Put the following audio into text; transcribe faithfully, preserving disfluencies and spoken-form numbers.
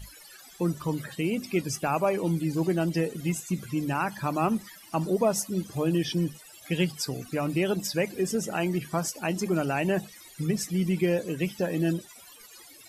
Und konkret geht es dabei um die sogenannte Disziplinarkammer am obersten polnischen Gerichtshof. Ja, und deren Zweck ist es eigentlich fast einzig und alleine, missliebige RichterInnen